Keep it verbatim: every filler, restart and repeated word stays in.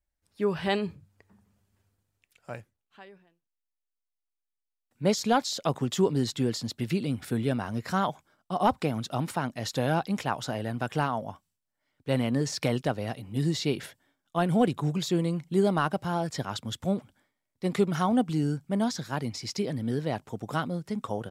Johan. Hej. Hej Johan. Med Slots- og Kulturmiddelstyrelsens bevilling følger mange krav, og opgavens omfang er større, end Claus og Allan var klar over. Blandt andet skal der være en nyhedschef, og en hurtig Google-søgning leder makkerparret til Rasmus Bruun, den københavnerblide, men også ret insisterende medvært på programmet Den Korte